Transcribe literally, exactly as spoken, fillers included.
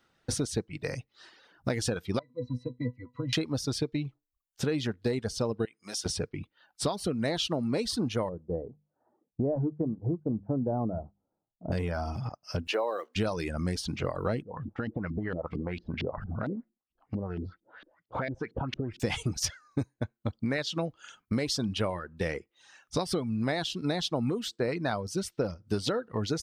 Mississippi Day. Like I said, if you like Mississippi, if you appreciate Mississippi, today's your day to celebrate Mississippi. It's also National Mason Jar Day. Yeah, who can who can turn down a a uh, a jar of jelly in a mason jar, right? Or drinking a beer out of a mason jar, right? One of those classic country things. National Mason Jar Day. It's also Mas- National Mousse Day. Now, is this the dessert or is this